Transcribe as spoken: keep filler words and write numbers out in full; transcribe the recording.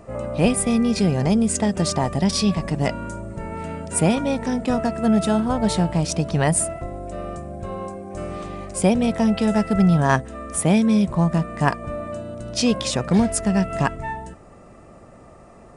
へいせいにじゅうよねんにスタートした新しい学部、生命環境学部の情報をご紹介していきます。生命環境学部には生命工学科、地域食物科学科、